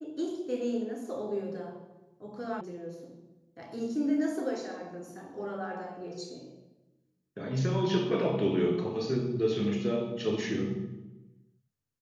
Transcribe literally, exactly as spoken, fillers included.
İlk deneyim nasıl oluyor da o kadar bitiriyorsun? Ya, ilkinde nasıl başardın sen oralardan geçmeyi? Ya insanoğlu çabuk adapte oluyor. Kafası da sonuçta çalışıyor.